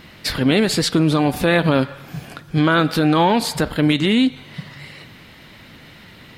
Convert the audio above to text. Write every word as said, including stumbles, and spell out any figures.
exprimer, mais c'est ce que nous allons faire maintenant, cet après-midi.